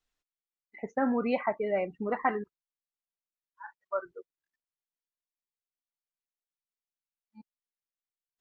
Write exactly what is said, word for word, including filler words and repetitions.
تحسها مريحة كده، يعني مش مريحة للعقل برضه.